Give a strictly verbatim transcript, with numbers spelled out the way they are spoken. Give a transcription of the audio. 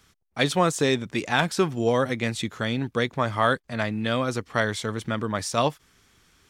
I just want to say that the acts of war against Ukraine break my heart, and I know as a prior service member myself,